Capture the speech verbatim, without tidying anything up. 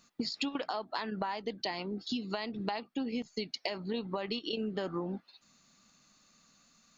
He stood up, and by the time he went back to his seat everybody in the room